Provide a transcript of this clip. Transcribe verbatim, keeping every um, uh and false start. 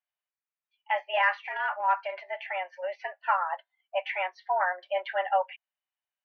As the astronaut walked into the translucent pod, it transformed into an opaque